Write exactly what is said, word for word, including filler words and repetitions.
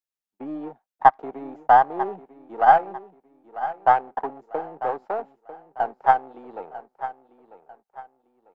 di Hakiri Sani, Ilai, Tan Kun Sung Joseph, and Tan Li Ling.